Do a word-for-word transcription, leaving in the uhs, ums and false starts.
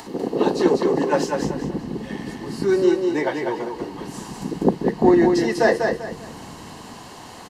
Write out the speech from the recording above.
鉢を取り出した無数に根が広がっています。こういう小さい